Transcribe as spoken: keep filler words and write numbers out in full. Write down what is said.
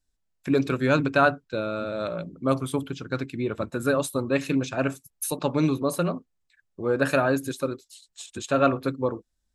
في الانترفيوهات بتاعت آه، مايكروسوفت والشركات الكبيره. فانت ازاي اصلا داخل مش عارف تسطب ويندوز مثلا، وداخل عايز تشتغل تشتغل وتكبر